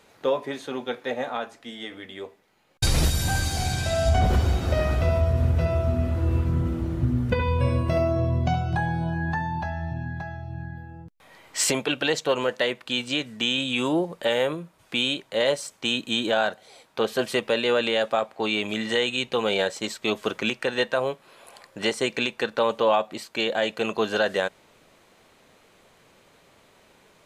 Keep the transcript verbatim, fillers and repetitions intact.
तो फिर शुरू करते हैं आज की ये वीडियो। सिंपल प्ले स्टोर में टाइप कीजिए D you M P S T E R, तो सबसे पहले वाली ऐप आपको ये मिल जाएगी। तो मैं यहाँ से इसके ऊपर क्लिक कर देता हूँ। जैसे ही क्लिक करता हूँ तो आप इसके आइकन को ज़रा ध्यान